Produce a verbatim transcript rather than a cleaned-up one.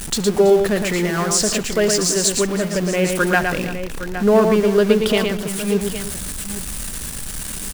to the gold country now, and such a place as this wouldn't have been made for nothing, nor be the living camp of a few